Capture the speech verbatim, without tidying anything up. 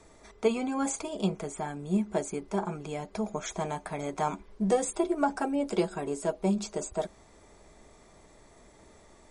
د یونیورسټي انتظامیې په ضد د عملیاتو غوښتنه کړې ده. د سترې محکمې درې غړیزه بنچ د ستر